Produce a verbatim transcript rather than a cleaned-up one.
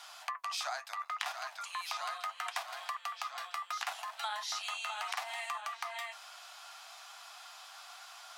Schaltungen, Schaltungen, Schaltungen, Schaltungen, Schaltungen. Maschine.